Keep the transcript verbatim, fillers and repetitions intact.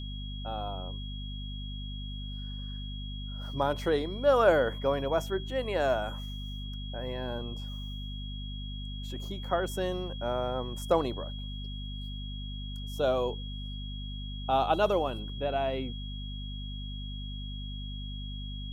Um, Montre Miller going to West Virginia. And Shaquille Carson, um, Stony Brook. So uh, another one that I